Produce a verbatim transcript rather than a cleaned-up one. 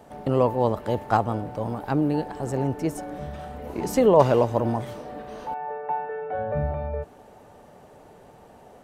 in looga wada qayb qaadan doono amniga xasilintiisa si loo helo horumar.